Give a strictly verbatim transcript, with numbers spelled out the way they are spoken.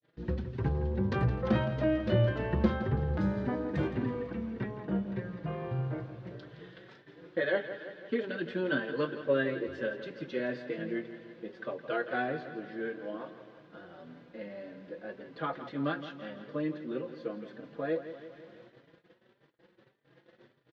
Hey there, here's another tune I love to play. It's a gypsy jazz standard. It's called Dark Eyes, Le Jeu Noir. Um, and I've been talking too much and playing too little, so I'm just going to play it.